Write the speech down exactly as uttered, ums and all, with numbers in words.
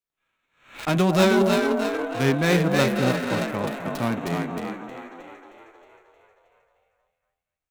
And although they may have left that podcast for the time being,